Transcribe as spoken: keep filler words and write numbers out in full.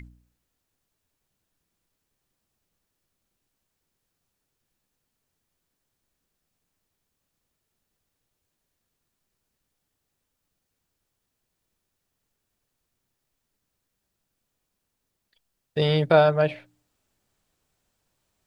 Sim, vai, mas